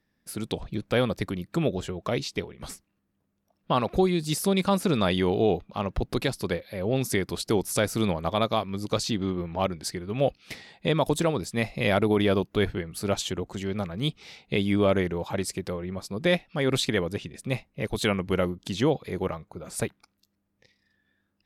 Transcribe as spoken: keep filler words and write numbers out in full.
するといったようなテクニックもご紹介しております。まあ、あの、こういう実装に関する内容を、あの、ポッドキャストで、えー、音声としてお伝えするのはなかなか難しい部分もあるんですけれども、えー、まあ、こちらもですね、えー、アルゴリア .fm スラッシュろくじゅうななに、えー、ユーアールエル を貼り付けておりますので、まあ、よろしければぜひですね、えー、こちらのブログ記事を、えー、ご覧ください。